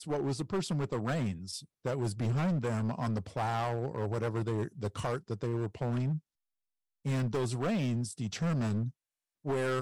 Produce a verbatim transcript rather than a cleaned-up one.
what was the person with the reins that was behind them on the plow or whatever they, the cart that they were pulling. And those reins determine where